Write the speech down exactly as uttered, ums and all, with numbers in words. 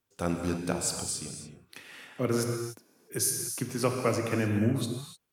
dann wird das passieren. Aber das ist, es gibt jetzt auch quasi keine Moves,